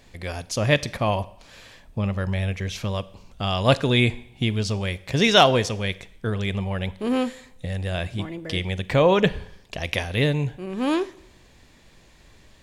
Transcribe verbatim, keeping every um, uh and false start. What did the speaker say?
my God. So I had to call one of our managers, Philip. Uh, luckily, he was awake because he's always awake early in the morning. Mm-hmm. And uh, he gave me the code. I got in. Mm-hmm.